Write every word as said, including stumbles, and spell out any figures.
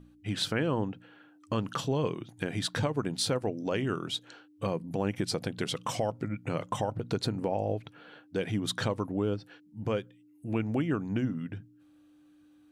He's found unclothed. Now, he's covered in several layers of blankets. I think there's a carpet, uh, carpet that's involved that he was covered with. But when we are nude,